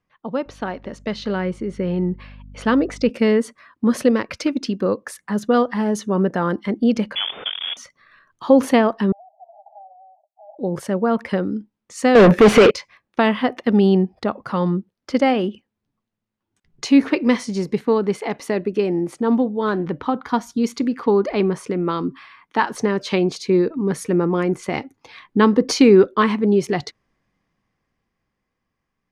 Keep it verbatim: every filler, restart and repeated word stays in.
a website that specializes in Islamic stickers, Muslim activity books, as well as Ramadan and Eid decorations. Wholesale and also welcome. So visit farhat amin dot com today. Two quick messages before this episode begins. Number one, the podcast used to be called A Muslim Mum. That's now changed to Muslimah Mindset. Number two, I have a newsletter